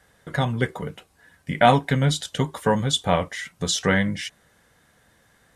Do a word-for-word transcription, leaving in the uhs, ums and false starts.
become liquid, the alchemist took from his pouch the strange